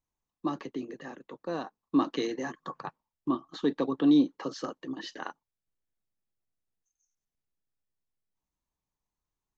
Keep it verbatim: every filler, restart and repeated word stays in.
マーケティングであるとか、まあ、経営であるとか、まあ、そういったことに携わってました。